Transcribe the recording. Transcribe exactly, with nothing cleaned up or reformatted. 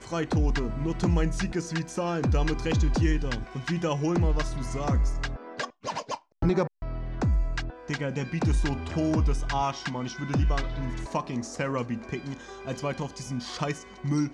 Freitote, Note, mein Sieg ist wie Zahlen, damit rechnet jeder. Und wiederhol mal, was du sagst. Nigga. Digga, der Beat ist so Todesarsch, Mann. Ich würde lieber einen fucking Sarah Beat picken, als weiter auf diesen scheiß Müll